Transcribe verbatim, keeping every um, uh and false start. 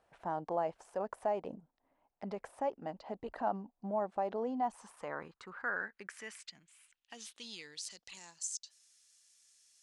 found life so exciting, and excitement had become more vitally necessary to her existence as the years had passed.